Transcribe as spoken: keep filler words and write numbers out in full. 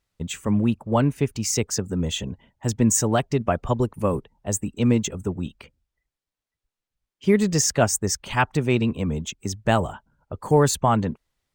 from week one fifty-six of the mission has been selected by public vote as the image of the week. Here to discuss this captivating image is Bella, a correspondent